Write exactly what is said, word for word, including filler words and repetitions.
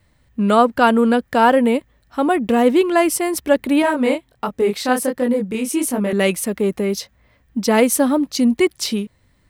नव कानूनक कारणेँ हमर ड्राइविंग लाइसेंस प्रक्रियामे अपेक्षासँ कने बेसी समय लागि सकैत अछि जाहिसँ हम चिन्तित छी।